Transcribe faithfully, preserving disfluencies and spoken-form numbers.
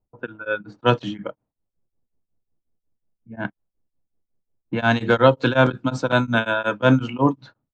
ال الاستراتيجي بقى. يع يعني جرّبت لعبة مثلًا Bannerlord؟